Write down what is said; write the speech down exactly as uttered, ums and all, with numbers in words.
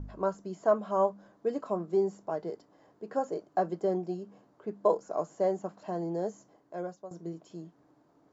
must be somehow really convinced by it, because it evidently cripples our sense of cleanliness and responsibility.